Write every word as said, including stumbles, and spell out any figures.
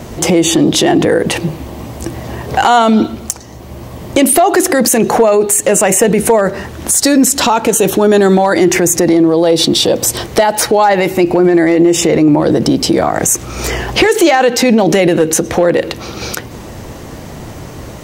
gendered. Um, in focus groups and quotes, as I said before, students talk as if women are more interested in relationships. That's why they think women are initiating more of the D T Rs. Here's the attitudinal data that support it.